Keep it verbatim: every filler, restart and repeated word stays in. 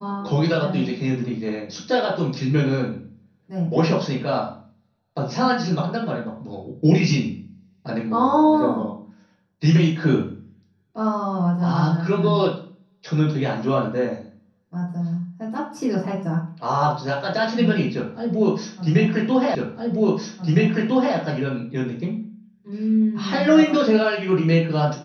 아, 거기다가 네. 또 이제 걔네들이 이제 숫자가 좀 길면은 네. 멋이 없으니까 막 이상한 짓을 막 한단 말이에요. 막 뭐 오리진 아니면 뭐, 아. 뭐 리메이크. 아 맞아. 아 맞아. 그런 거 저는 되게 안 좋아하는데. 맞아. 짜치도 살짝. 아 약간 짜치는 면이 있죠. 아니 뭐 맞아. 리메이크를 또 해. 아니 뭐 맞아. 리메이크를 또 해. 약간 이런 이런 느낌. 음, 할로윈도 맞아. 제가 알기로 리메이크가